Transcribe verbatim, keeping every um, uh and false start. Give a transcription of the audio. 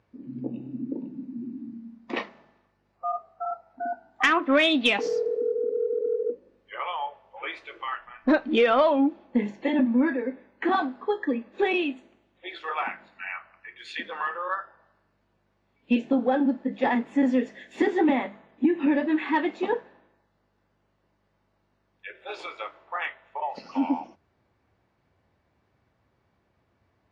Outrageous. Hello, police department. Yo. There's been a murder. Come, quickly, please. Please relax, ma'am. Did you see the murderer? He's the one with the giant scissors. Scissor Man. You've heard of him, haven't you? If this is a prank phone call...